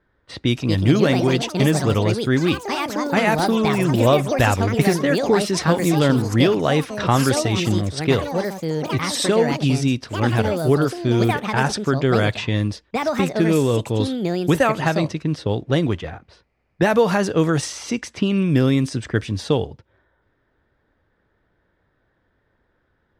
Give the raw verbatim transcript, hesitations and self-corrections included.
speaking a new language in as little as three weeks. I absolutely love Babbel because their courses help me learn real-life conversational skills. It's so easy to learn how to order food, ask for directions, speak to the locals without having to consult language apps. Babbel has over sixteen million subscriptions sold.